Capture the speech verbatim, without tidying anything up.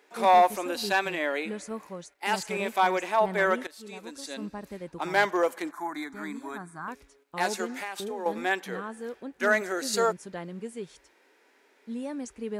call from the seminary asking if I would help Erica Stevenson, a member of Concordia Greenwood, as her pastoral mentor during her service.